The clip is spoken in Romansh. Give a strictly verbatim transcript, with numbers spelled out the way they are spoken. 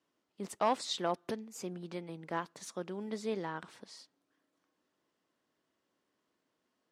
Ils ovs schloppan, semidan en gattas rodundas e larvas.